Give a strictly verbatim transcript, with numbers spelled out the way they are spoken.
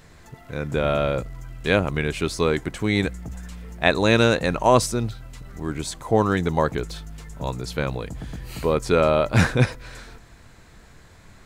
And, uh, yeah, I mean, it's just like between Atlanta and Austin, we're just cornering the market on this family. But, uh...